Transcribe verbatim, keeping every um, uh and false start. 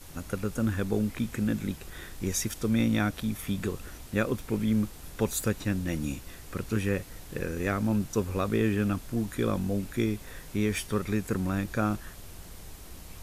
na tenhle ten hebounký knedlík, jestli v tom je nějaký fígl. Já odpovím, v podstatě není, protože já mám to v hlavě, že na půl kila mouky je čtvrt litr mléka,